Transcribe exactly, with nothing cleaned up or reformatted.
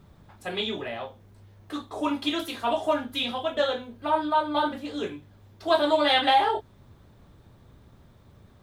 ฉันไม่อยู่แล้วคือคุณคิดดูสิครับว่าคนจีนเขาก็เดินล่อนล่อนล่อนไปที่อื่นทั่วทั้งโรงแรมแล้ว